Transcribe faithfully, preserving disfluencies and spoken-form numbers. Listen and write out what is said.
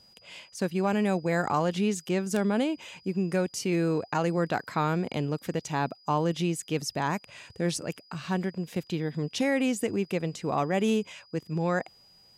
So if you want to know where Ologies gives our money, you can go to ali ward dot com and look for the tab Ologies Gives Back. There's like one hundred fifty different charities that we've given to already, with more